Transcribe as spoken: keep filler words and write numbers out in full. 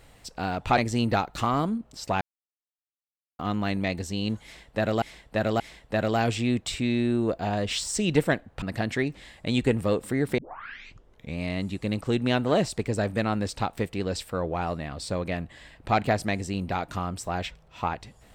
uh, podmagazine.com slash online magazine that allow that allow that allows you to uh, see different in the country, and you can vote for your favorite. And you can include me on the list because I've been on this top fifty list for a while now. So again, podcastmagazine.com slash hot